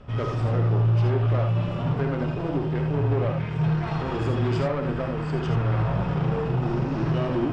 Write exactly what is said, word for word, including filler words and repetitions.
Kako sam rekao od početka, temeljem odluke odbora za obilježavanje dana sjećanja u gradu